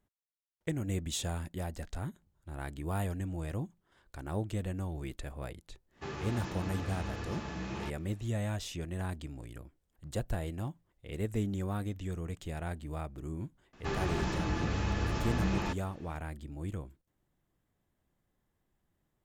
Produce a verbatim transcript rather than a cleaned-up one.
Ĩno nĩ mbica ya njata na rangi wayo nĩ mwerũ kana ũngĩenda no ũwĩte white. Ĩna kona ithathatũ ĩrĩa mĩthia yacio nĩ rangi mũirũ. Njata ĩno ĩrĩ thĩinĩ wa gĩthiũrũrĩ kĩa rangi wa blue ĩtarĩ njamũ, kĩna mũthia wa rangi mũirũ.